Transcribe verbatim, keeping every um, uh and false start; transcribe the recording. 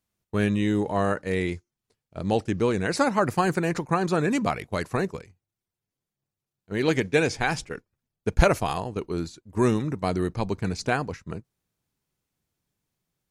when you are a, a multi-billionaire. It's not hard to find financial crimes on anybody, quite frankly. I mean, look at Dennis Hastert, the pedophile that was groomed by the Republican establishment.